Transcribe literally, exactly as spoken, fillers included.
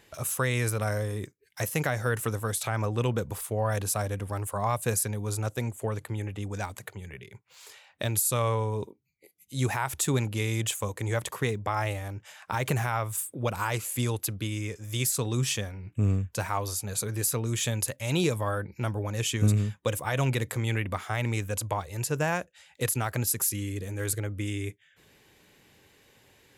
a phrase that I I think I heard for the first time a little bit before I decided to run for office, and it was nothing for the community without the community. And so you have to engage folk and you have to create buy-in. I can have what I feel to be the solution mm. to houselessness or the solution to any of our number one issues. Mm-hmm. But if I don't get a community behind me that's bought into that, it's not going to succeed. And there's going to be